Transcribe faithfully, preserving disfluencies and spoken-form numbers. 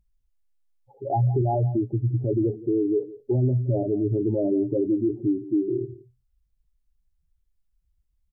anche l'altro che ti fa di castello o alla strada mi ricordo male mi ricordo di sì